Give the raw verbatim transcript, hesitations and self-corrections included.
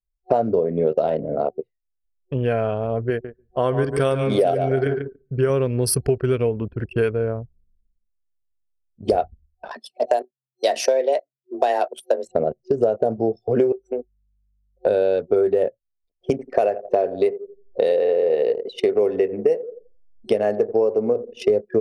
Kan da oynuyordu aynen abi. Ya abi Amir Kağan'ın Ya filmleri bir ara nasıl popüler oldu Türkiye'de ya. ya hakikaten ya şöyle bayağı usta bir sanatçı. Zaten bu Hollywood'un e, böyle Hint karakterli e, şey rollerinde genelde bu adamı şey yapıyor.